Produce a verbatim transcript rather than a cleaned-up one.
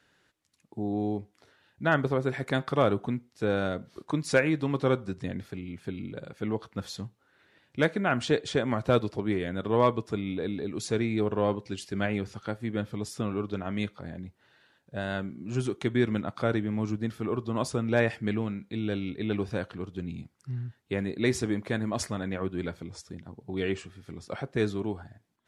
ونعم بطبيعة الحال كان قرار، وكنت كنت سعيد ومتردد يعني في في في الوقت نفسه. لكن نعم شيء شيء معتاد وطبيعي، يعني الروابط الأسرية والروابط الاجتماعية والثقافية بين فلسطين والأردن عميقة. يعني جزء كبير من أقاربي موجودين في الأردن أصلا لا يحملون إلا إلا الوثائق الأردنية، يعني ليس بإمكانهم أصلا أن يعودوا إلى فلسطين أو يعيشوا في فلسطين أو حتى يزوروها يعني.